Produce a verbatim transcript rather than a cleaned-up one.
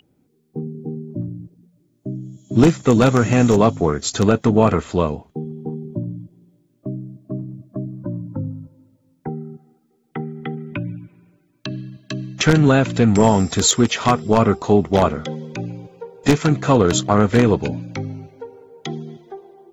Lift the lever handle upwards to let the water flow. Turn left and wrong to switch hot water, cold water. Different colors are available.